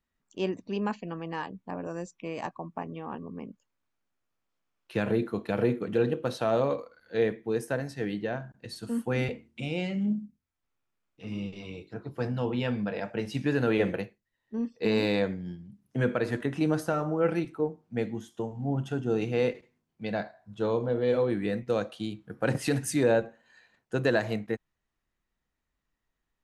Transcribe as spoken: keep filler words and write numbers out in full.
Y el clima fenomenal, la verdad es que acompañó al momento. Qué rico, qué rico. Yo el año pasado eh, pude estar en Sevilla. Eso Ujú. fue en, eh, creo que fue en noviembre, a principios de noviembre. Ujú. Eh, y me pareció que el clima estaba muy rico, me gustó mucho. Yo dije, mira, yo me veo viviendo aquí. Me pareció una ciudad donde la gente